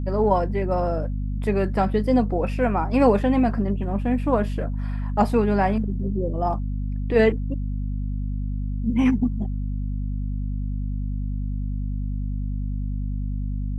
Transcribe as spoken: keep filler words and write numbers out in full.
给了我这个这个奖学金的博士嘛，因为我是那边肯定只能升硕士，啊，所以我就来英国读博了。对，没有